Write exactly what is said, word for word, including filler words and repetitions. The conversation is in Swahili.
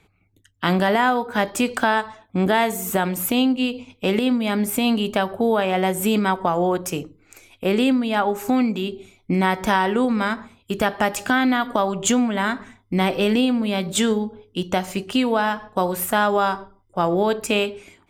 Angalau katika ngazi za msingi, elimu ya msingi itakuwa ya lazima kwa wote. Elimu ya ufundi na taaluma itapatikana kwa ujumla na elimu ya juu itafikiwa kwa usawa kwa wote